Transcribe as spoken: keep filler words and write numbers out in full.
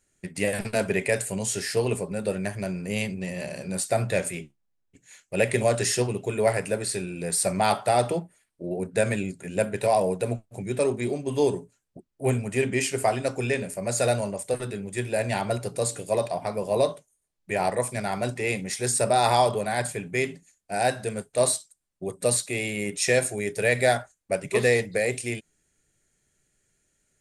مديانا بريكات في نص الشغل، فبنقدر ان احنا ن- ايه ن- نستمتع فيه. ولكن وقت الشغل كل واحد لابس السماعه بتاعته، وقدام اللاب بتاعه او قدام الكمبيوتر، وبيقوم بدوره، والمدير بيشرف علينا كلنا. فمثلا ولنفترض المدير لاني عملت تاسك غلط او حاجه غلط، بيعرفني انا عملت ايه. مش لسه بقى هقعد وانا قاعد في البيت اقدم التاسك، والتاسك يتشاف ويتراجع بعد كده بص، يتبعت لي.